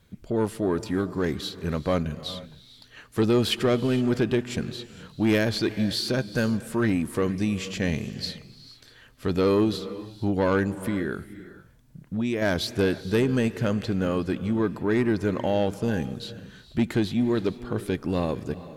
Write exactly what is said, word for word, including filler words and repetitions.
Pour forth your grace in abundance. For those struggling with addictions, we ask that you set them free from these chains. For those who are in fear, we ask that they may come to know that you are greater than all things, because you are the perfect love that